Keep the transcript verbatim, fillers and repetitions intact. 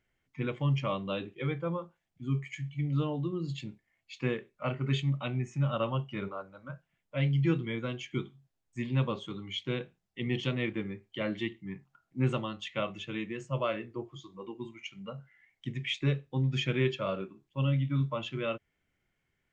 telefon çağındaydık. Evet ama biz o küçüklüğümüzden olduğumuz için işte arkadaşımın annesini aramak yerine anneme ben gidiyordum, evden çıkıyordum. Ziline basıyordum işte, Emircan evde mi? Gelecek mi? Ne zaman çıkar dışarıya diye, sabahleyin dokuzunda dokuz buçuğunda gidip işte onu dışarıya çağırıyordum. Sonra gidiyorduk başka bir